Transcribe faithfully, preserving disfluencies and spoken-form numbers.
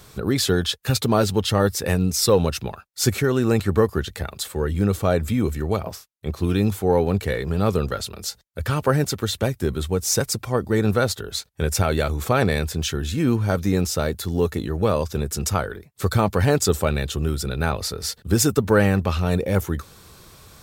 research, customizable charts, and so much more. Securely link your brokerage accounts for a unified view of your wealth, including four oh one k and other investments. A comprehensive perspective is what sets apart great investors, and it's how Yahoo Finance ensures you have the insight to look at your wealth in its entirety. For comprehensive financial news and analysis, visit the brand behind every